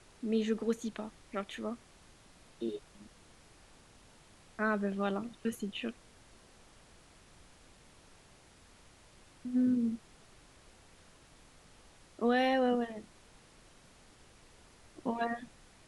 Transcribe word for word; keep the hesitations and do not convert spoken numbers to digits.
mais je grossis pas, genre, tu vois. Et, ah, ben voilà, ça, c'est dur. Hmm. Ouais, ouais, ouais. Ouais.